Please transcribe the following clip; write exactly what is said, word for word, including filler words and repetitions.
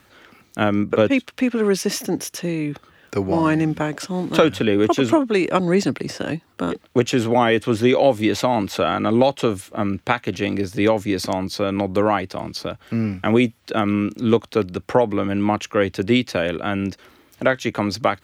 Um, but but people, people are resistant to the wine. wine in bags, aren't they? Totally, which probably, is probably unreasonably so. But which is why it was the obvious answer, and a lot of um, packaging is the obvious answer, not the right answer. Mm. And we um, looked at the problem in much greater detail, and it actually comes back